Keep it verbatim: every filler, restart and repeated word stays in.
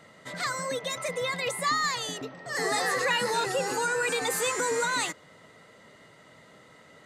How will we get to the other side? Let's try walking forward in a single line.